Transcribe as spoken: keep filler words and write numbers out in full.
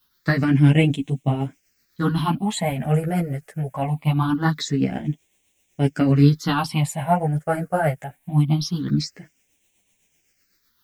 tai vanhaa renkitupaa, jonne hän usein oli mennyt muka lukemaan läksyjään, vaikka oli itse asiassa halunnut vain paeta muiden silmistä.